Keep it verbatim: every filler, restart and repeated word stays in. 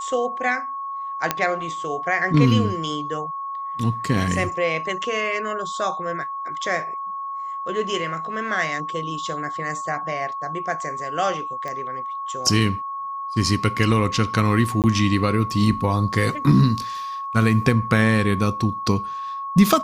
sopra, al piano di sopra, e anche lì Mm, un nido. ok. Sempre perché non lo so come mai, cioè, voglio dire, ma come mai anche lì c'è una finestra aperta? Abbi pazienza, è logico che arrivano i piccioni. Sì, sì, sì, perché loro cercano rifugi di vario tipo, anche dalle intemperie, da tutto. Difatti